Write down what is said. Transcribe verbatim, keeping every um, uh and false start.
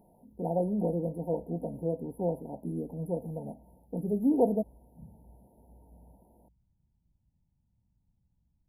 来到英国这边之后读本科、读硕士啊、毕业、工作等等的，我觉得英国这边